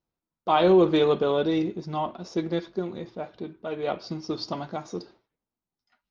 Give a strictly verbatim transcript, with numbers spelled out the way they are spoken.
Bioavailability is not significantly affected by the absence of stomach acid.